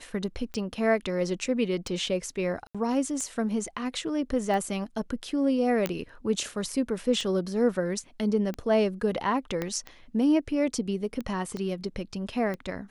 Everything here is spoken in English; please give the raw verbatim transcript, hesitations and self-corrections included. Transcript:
for depicting characters attributed to Shakespeare arises from his actually possessing a peculiarity which for superficial observers, and in the play of good actors, may appear to be the capacity of depicting character.